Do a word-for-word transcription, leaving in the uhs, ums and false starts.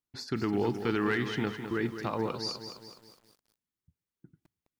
to the World Federation of Great Towers.